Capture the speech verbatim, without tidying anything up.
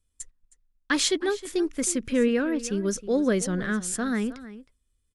I should not think the superiority was always on our side.